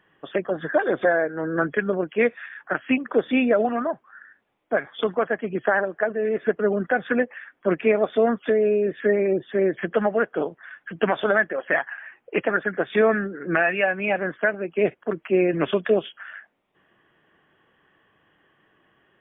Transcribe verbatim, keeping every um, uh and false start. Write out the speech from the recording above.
seis concejales, o sea, no, no entiendo por qué a cinco sí y a uno no. Bueno, son cosas que quizás el alcalde debe preguntársele por qué razón se, se, se, se toma por esto, se toma solamente, o sea, esta presentación me daría a mí a pensar de que es porque nosotros